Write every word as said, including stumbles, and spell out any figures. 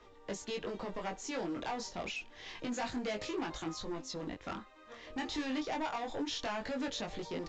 Es geht um Kooperation und Austausch, in Sachen der Klimatransformation etwa. Natürlich aber auch um starke wirtschaftliche Interessen.